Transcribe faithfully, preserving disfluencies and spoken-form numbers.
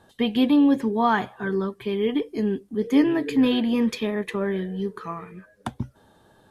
beginning with Y, are located in within the Canadian territory of Yukon.